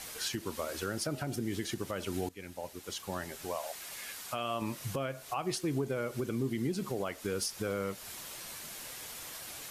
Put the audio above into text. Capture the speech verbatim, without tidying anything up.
supervisor. And sometimes the music supervisor will get involved with the scoring as well. Um, but obviously with a, with a movie musical like this, the,